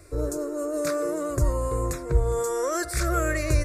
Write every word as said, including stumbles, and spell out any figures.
छोड़ी